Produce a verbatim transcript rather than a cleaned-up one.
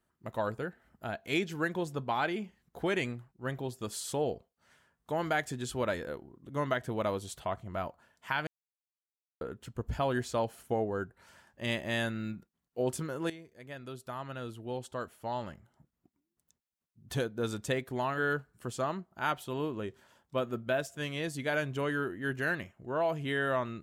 MacArthur. Uh, age wrinkles the body. Quitting wrinkles the soul. Going back to just what I, uh, going back to what I was just talking about, having uh, to propel yourself forward, and, and ultimately, again, those dominoes will start falling. To, does it take longer for some? Absolutely. But the best thing is you got to enjoy your, your journey. We're all here on